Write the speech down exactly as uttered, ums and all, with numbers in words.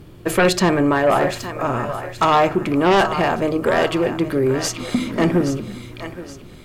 The first time in my life, uh, I, who do not have any graduate degrees and who